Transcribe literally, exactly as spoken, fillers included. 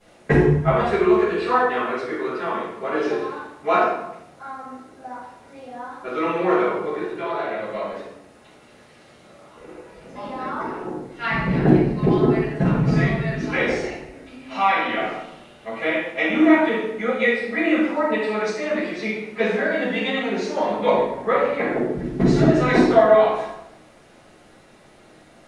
I want you to look at the chart now and ask people to tell me. What is it? What? Um, Latvia. A little more though. Look at the dot I have above it. Hiya. Go all the way to the top. It's this. Hiya. Okay? And you have to, you, it's really important to understand this, you see, because very in the beginning of the song, look, right here, as soon as I start off,